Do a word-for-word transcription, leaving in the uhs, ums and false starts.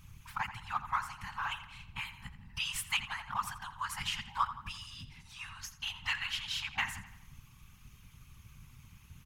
I think you are crossing the line, and this statement and also the words that should not be used in the relationship as